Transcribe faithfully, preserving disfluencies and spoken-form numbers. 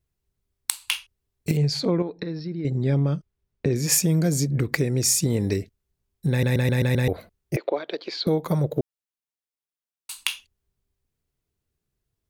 Ensolo ezirya ennyama ezisinga zidduka emisinde. Ekwata kisooka mu ku